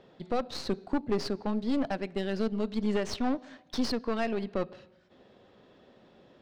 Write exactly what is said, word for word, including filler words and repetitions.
Le hip-hop se couple et se combine avec des réseaux de mobilisation qui se corrèlent au hip-hop.